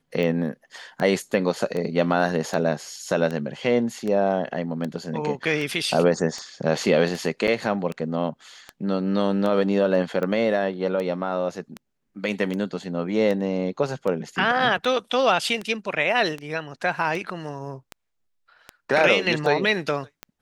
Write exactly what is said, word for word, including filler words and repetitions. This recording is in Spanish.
En, ahí tengo sa- eh, llamadas de salas, salas de emergencia, hay momentos en el Oh, que qué a difícil. veces, así, a veces se quejan porque no, no, no, no ha venido la enfermera, ya lo ha llamado hace veinte minutos y no viene, cosas por el estilo, ¿no? Ah, todo, todo así en tiempo real, digamos, estás ahí como re Claro, en yo el estoy, momento.